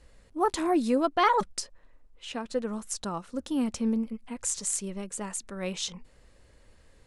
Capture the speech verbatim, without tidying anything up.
"What are you about?" shouted Rostov, looking at him in an ecstasy of exasperation.